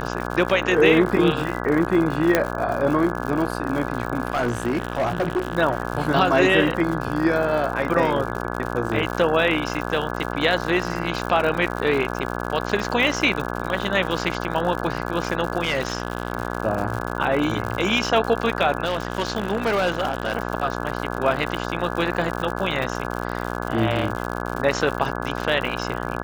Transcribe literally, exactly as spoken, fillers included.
Deu pra entender? Eu entendi, eu entendi, eu não, eu não, sei, não entendi como fazer, claro. Não, como fazer... Mas eu entendi a, a ideia do que fazer. Então é isso, então, tipo, e às vezes existe parâmetro, tipo, pode ser desconhecido. Imagina aí você estimar uma coisa que você não conhece. Tá. Aí, isso é o complicado. Não, se fosse um número exato era fácil, mas tipo, a gente estima uma coisa que a gente não conhece. Uhum. É, nessa parte de inferência.